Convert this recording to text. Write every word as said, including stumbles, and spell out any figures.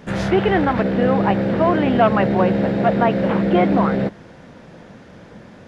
Speaking of number two, I totally love my boyfriend, but like the skid mark.